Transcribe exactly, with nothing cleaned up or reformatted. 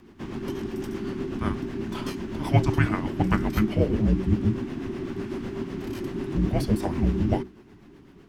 นะถ้าเขาจะไปหาคนไหนเอาเป็นพ่อของลูกก็สงสารลูกว่ะ